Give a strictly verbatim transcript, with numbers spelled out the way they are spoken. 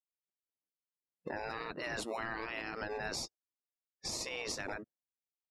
And that is where I am in this season.